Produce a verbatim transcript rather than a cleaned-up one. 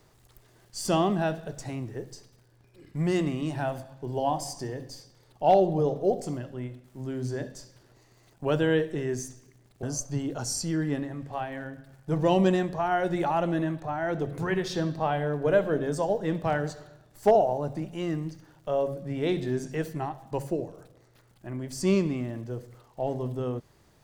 Some have attained it. Many have lost it. All will ultimately lose it. Whether it is the Assyrian Empire, the Roman Empire, the Ottoman Empire, the British Empire, whatever it is, all empires fall at the end of the ages, if not before. And we've seen the end of all of those.